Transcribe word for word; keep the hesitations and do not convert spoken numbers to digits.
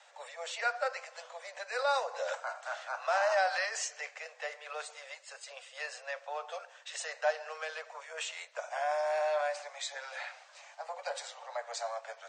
cu vioșii ta decât în cuvinte de laudă. Mai ales de când te-ai milostivit să-ți înfiezi nepotul și să-i dai numele cu vioșii ta. Ah, maestre Michel, am făcut acest lucru mai cu seamă pentru